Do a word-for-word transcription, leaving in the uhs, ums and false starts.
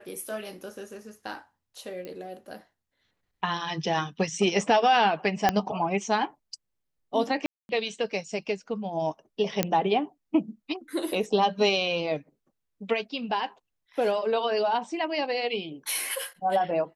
historia, entonces eso está chévere, la verdad. Ah, ya, pues sí, estaba pensando como esa. Otra que he visto que sé que es como legendaria es la de Breaking Bad, pero luego digo, ah, sí la voy a ver y no la veo.